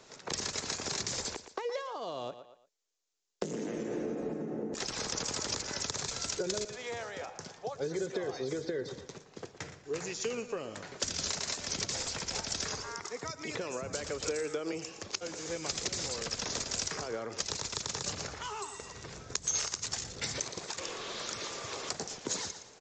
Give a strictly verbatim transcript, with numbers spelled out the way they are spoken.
Hello! Let's get upstairs, let's get upstairs. Where's he shooting from? They got me. He come right back upstairs, dummy. I got him.